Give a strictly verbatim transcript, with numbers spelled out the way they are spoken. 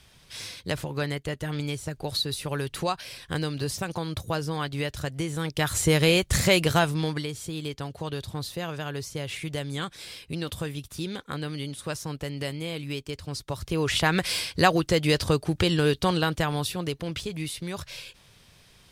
La fourgonnette a terminé sa course sur le toit. Un homme de cinquante-trois ans a dû être désincarcéré. Très gravement blessé, il est en cours de transfert vers le C H U d'Amiens. Une autre victime, un homme d'une soixantaine d'années, a lui été transporté au Cham. La route a dû être coupée le temps de l'intervention des pompiers du S M U R.